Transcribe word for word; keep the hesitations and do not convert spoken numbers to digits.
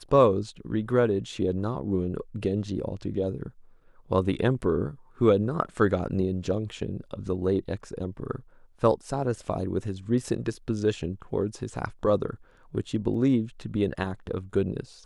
Exposed, regretted she had not ruined Genji altogether, while the emperor, who had not forgotten the injunction of the late ex-emperor, felt satisfied with his recent disposition towards his half-brother, which he believed to be an act of goodness.